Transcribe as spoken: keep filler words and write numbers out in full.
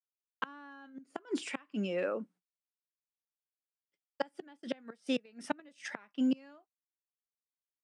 Um, someone's tracking you. That's the message I'm receiving. Someone is tracking you.